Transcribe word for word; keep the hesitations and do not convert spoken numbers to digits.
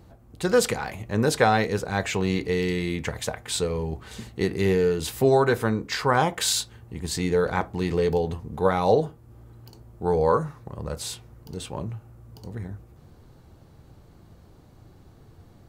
to this guy, and this guy is actually a track stack. So it is four different tracks. You can see they're aptly labeled growl, roar. Well, that's this one over here.